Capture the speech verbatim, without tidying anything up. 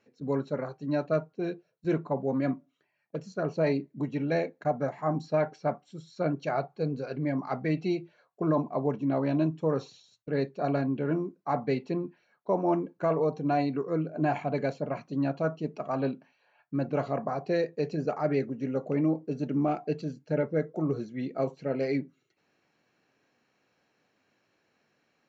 ዝበሉ ሰራሕተኛታት ዝርከብዎም እዮም እቲ ሳልሳይ ጉጅለ ካብ ሓምሳ ክሳብ ስሳን ሸዓተን ዝዕድሚዮም ዓበይቲ ኩሎም አቦርጂናውያንን ቶረስ ስትሬት አላንደርን ዓበይትን ከምኡውን ካልኦት ናይ ልዑል ናይ ሓደጋ ሰራሕተኛታት የጠቃልል መድረኽ ኣርባዕተ እቲ ዝዓበየ ጉጅለ ኮይኑ እዚ ድማ እቲ ዝተረፈ ኩሉ ህዝቢ ኣውስትራልያ እዩ